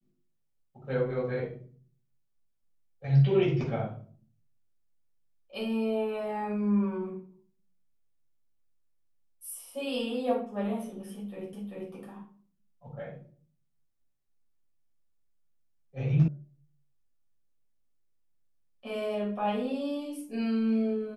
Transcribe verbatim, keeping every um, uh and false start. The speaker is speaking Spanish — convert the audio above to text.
Ok, ok, ok. Es turística. Em, sí, yo podría decir que sí es turística, es turística. Ok. Es in- El país, mm,